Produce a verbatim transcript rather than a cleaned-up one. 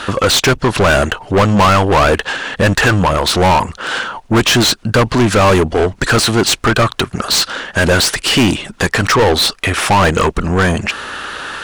a strip of land one mile wide and ten miles long, which is doubly valuable because of its productiveness and as the key that controls a fine open range.